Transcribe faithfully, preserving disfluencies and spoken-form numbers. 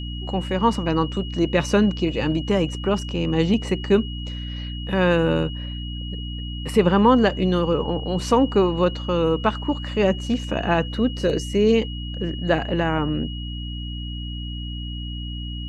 conférences, enfin dans toutes les personnes que j'ai invitées à Explore, ce qui est magique, c'est que euh, c'est vraiment de la, une, on, on sent que votre parcours créatif à toutes, c'est la, la